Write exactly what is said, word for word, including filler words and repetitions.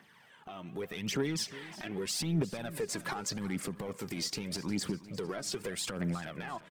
Um, with injuries, and we're seeing the benefits of continuity for both of these teams, at least with the rest of their starting lineup now.